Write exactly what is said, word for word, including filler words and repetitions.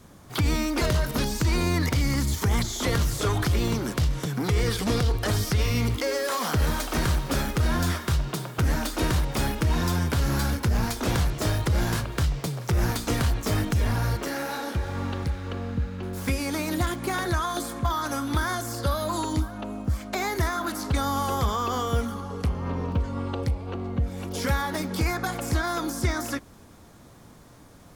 King of the scene is fresh and so clean. Mesmo assim eu feeling like I lost part of my soul, and now it's gone. Trying to get back some sense of